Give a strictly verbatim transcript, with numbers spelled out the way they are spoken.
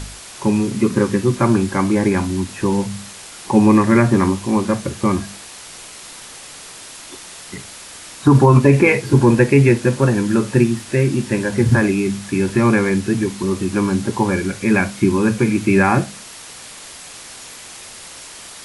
como yo creo que eso también cambiaría mucho cómo nos relacionamos con otras personas. Suponte que, suponte que yo esté, por ejemplo, triste y tenga que salir, si yo sea un evento, yo puedo simplemente coger el, el archivo de felicidad